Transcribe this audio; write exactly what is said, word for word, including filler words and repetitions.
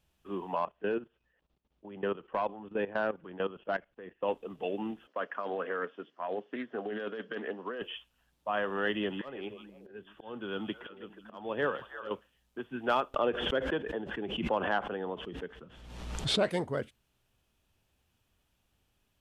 who Hamas is. We know the problems they have. We know the fact that they felt emboldened by Kamala Harris's policies, and we know they've been enriched by Iranian money that has flown to them because of Kamala Harris. So this is not unexpected, and it's going to keep on happening unless we fix this. Second question.